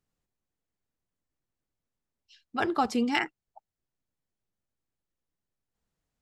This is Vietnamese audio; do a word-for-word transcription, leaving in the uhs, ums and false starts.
Vẫn có chính hãng.